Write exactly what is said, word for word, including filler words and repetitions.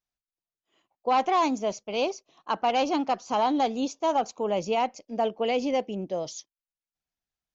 Quatre anys després apareix encapçalant la llista dels col·legiats del Col·legi de Pintors.